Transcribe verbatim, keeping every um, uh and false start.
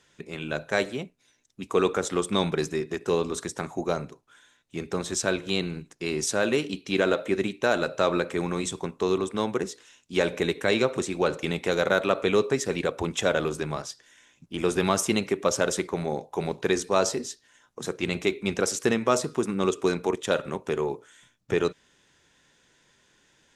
en la calle y colocas los nombres de, de todos los que están jugando. Y entonces alguien eh, sale y tira la piedrita a la tabla que uno hizo con todos los nombres y al que le caiga, pues igual tiene que agarrar la pelota y salir a ponchar a los demás. Y los demás tienen que pasarse como, como tres bases. O sea, tienen que, mientras estén en base, pues no los pueden ponchar, ¿no? Pero, pero